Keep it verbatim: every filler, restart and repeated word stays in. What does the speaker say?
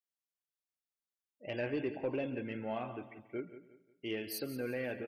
Elle avait des problèmes de mémoire depuis peu et elle somnolait à